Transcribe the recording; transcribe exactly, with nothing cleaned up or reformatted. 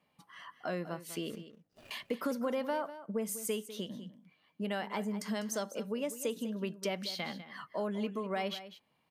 over fear. Because whatever we're seeking, you know, as in terms of if we are seeking redemption or liberation